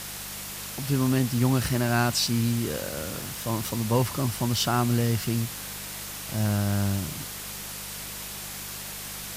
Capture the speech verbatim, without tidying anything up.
op dit moment de jonge generatie uh, van, van de bovenkant van de samenleving uh,